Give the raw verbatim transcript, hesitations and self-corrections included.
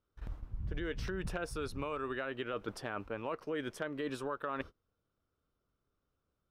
To do a true test of this motor, we gotta get it up to temp, and luckily the temp gauge is working on it.